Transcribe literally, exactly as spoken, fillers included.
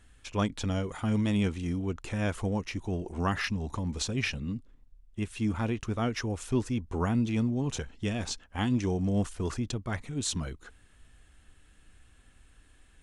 I'd like to know how many of you would care for what you call rational conversation if you had it without your filthy brandy and water, yes, and your more filthy tobacco smoke.